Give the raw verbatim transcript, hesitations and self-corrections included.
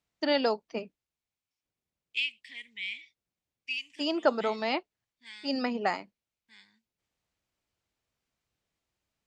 कितने लोग थे? एक घर में तीन तीन कमरों कमरों में। में हाँ। तीन महिलाएं। हाँ।